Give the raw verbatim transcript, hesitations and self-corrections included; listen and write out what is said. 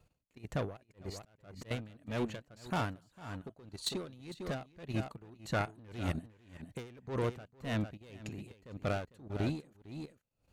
li tawaqt l-istat għaddej minn mewġa ta' sħana u kundizzjonijiet ta' periklu ta' nirien. Il-Buro tat-Temp jgħid li t-temperaturi